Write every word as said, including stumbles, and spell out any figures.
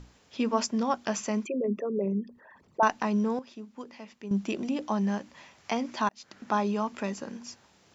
He was not a sentimental man, but I know he would have been deeply honoured and touched by your presence.